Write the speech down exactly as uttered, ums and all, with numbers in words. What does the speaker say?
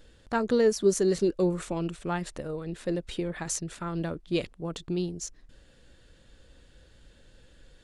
Douglas was a little overfond of life though, and Philip here hasn't found out yet what it means.